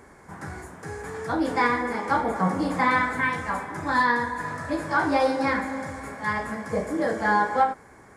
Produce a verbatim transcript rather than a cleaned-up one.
Có guitar là có một cổng guitar, hai cổng uh, biết có dây nha, và mình chỉnh được uh,